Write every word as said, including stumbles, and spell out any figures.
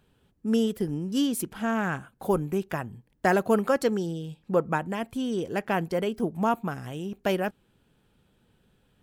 มีถึงยี่สิบห้าคนด้วยกันแต่ละคนก็จะมีบทบาทหน้าที่และการจะได้ถูกมอบหมายไปรับ